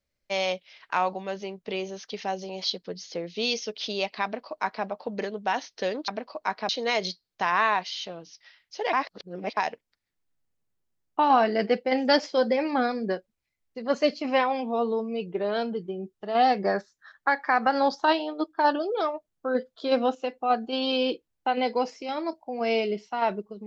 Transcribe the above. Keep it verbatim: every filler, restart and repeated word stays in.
É, há algumas empresas que fazem esse tipo de serviço que acaba, co- acaba cobrando bastante, acaba, co- acaba, né, de taxas. Será que é mais caro? Olha, depende da sua demanda. Se você tiver um volume grande de entregas, acaba não saindo caro, não, porque você pode estar negociando com ele, sabe? Com os